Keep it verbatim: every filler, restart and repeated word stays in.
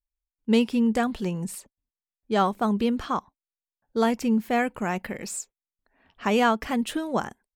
Making dumplings 要放鞭炮 Lighting firecrackers 还要看春晚